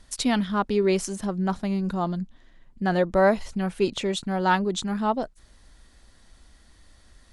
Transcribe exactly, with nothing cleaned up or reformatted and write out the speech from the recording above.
Two unhappy races have nothing in common, neither birth, nor features, nor language, nor habit.